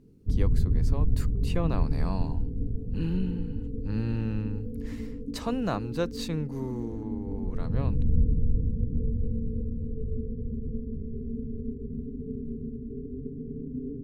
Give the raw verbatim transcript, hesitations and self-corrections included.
기억 속에서 툭 튀어나오네요. 음, 음, 첫 남자친구라면